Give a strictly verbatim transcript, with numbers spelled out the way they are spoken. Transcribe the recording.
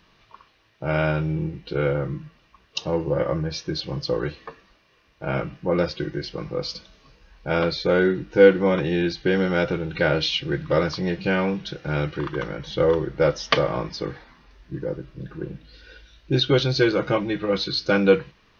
And um, oh, I missed this one, sorry. Um, well, let's do this one first. Uh, so third one is payment method and cash with balancing account and prepayment. So that's the answer. You got it in green. This question says a company processes standard